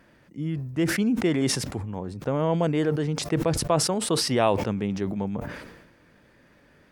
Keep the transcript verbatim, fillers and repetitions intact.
e define interesses por nós. Então é uma maneira da gente ter participação social também, de alguma maneira.